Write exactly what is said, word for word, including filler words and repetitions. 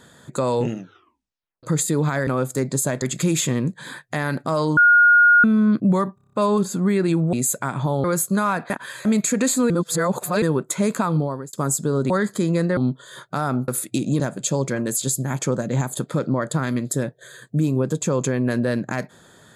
go mm. pursue higher, you know, if they decide education. And a um, were both really ways at home. It was not, I mean, traditionally, they would take on more responsibility working in their home. Um, if you have a children, it's just natural that they have to put more time into being with the children. And then at